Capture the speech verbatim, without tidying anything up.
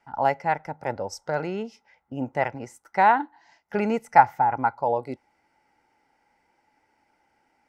lekárka pre dospelých, internistka, klinická farmakológia.